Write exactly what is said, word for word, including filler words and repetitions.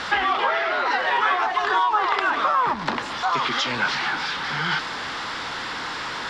Stick your chin up.